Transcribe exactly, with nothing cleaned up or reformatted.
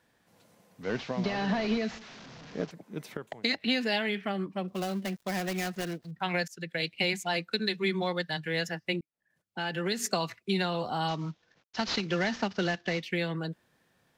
Very strong. Yeah, hi, here's... Yeah, it's, a, it's a fair point. Here's Ari from, from Cologne. Thanks for having us, and, and congrats to the great case. I couldn't agree more with Andreas. I think uh, the risk of, you know, um, touching the rest of the left atrium and